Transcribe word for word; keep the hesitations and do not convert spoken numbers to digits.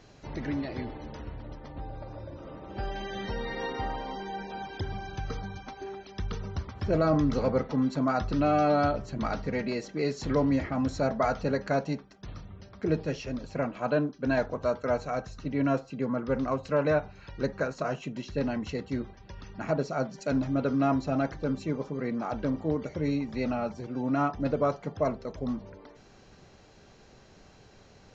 ትግርኛ እዩ ሰላም ዝኸበርኩም ሰማዕትና ሰማዕቲ ሬድዮ ኤስ ቢ ኤስ ሎሚ ሓሙስ ኣርባዕተ ለካቲት ክልተ ሽሕን ዕስራን ሓደን ብናይ ኣቆጣፅራ ሰዓት ስቱድዮና ስቱድዮ መልበርን ኣውስትራልያ ልክዕ ሰዓት ሽዱሽተ ናይ ምሸት እዩ ንሓደ ሰዓት ዝፀንሕ መደብና ምሳና ከተምሲኡ ብክብሪ እናዓደምኩ ድሕሪ ዜና ዝህልውና መደባት ከፋልጠኩም